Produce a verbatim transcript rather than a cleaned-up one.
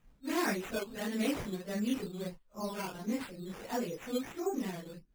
Mary spoke with animation of their meeting with, or rather missing, Mister Elliot so extraordinarily.